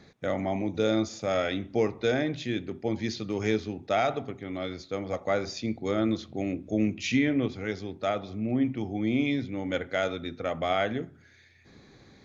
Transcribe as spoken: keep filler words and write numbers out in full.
é uma mudança importante do ponto de vista do resultado, porque nós estamos há quase cinco anos com contínuos resultados muito ruins no mercado de trabalho.